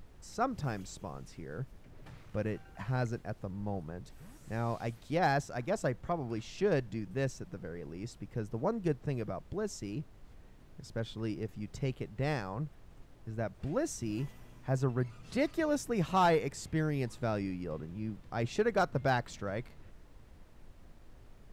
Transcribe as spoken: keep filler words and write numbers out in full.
sometimes spawns here, but it hasn't at the moment. Now, I guess, I guess I probably should do this at the very least, because the one good thing about Blissey, especially if you take it down, is that Blissey has a ridiculously high experience value yield. And you, I should have got the backstrike.